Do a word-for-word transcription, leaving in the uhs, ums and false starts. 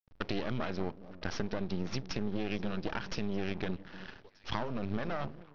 D M, also das sind dann die siebzehnjährigen und die achtzehnjährigen Frauen und Männer,